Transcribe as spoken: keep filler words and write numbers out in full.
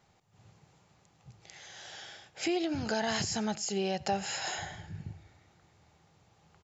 фильм гора самоцветов